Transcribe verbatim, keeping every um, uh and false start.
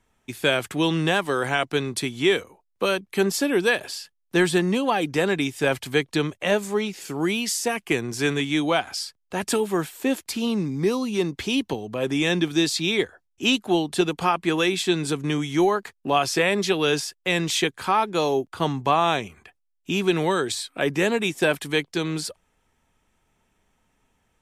Theft will never happen to you. But consider this. There's a new identity theft victim every three seconds in the U S That's over fifteen million people by the end of this year, equal to the populations of New York, Los Angeles, and Chicago combined. Even worse, identity theft victims